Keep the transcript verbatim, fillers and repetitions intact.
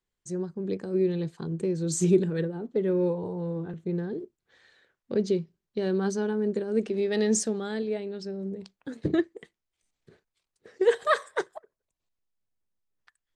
Ha sido más complicado que un elefante, eso sí, la verdad, pero al final, oye, y además ahora me he enterado de que viven en Somalia y no sé dónde.